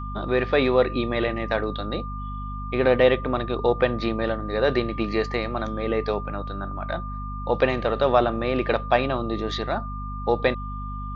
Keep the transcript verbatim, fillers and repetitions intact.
Verify your email అనేది అడుగుతుంది. ఇక్కడ డైరెక్ట్ మనకి ఓపెన్ జీమెయిల్ అని ఉంది కదా, దీన్ని క్లిక్ చేస్తే మన మెయిల్ అయితే ఓపెన్ అవుతుంది అనమాట. ఓపెన్ అయిన తర్వాత వాళ్ళ మెయిల్ ఇక్కడ పైన ఉంది చూసిరా, ఓపెన్